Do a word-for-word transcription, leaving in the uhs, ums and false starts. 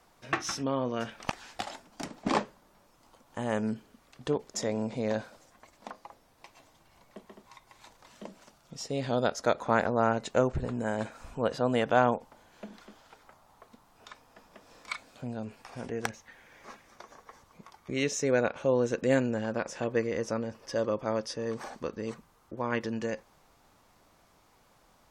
smaller um, ducting here. You see how that's got quite a large opening there? Well, it's only about, hang on, can't do this. You just see where that hole is at the end there, that's how big it is on a Turbo Power two, but they widened it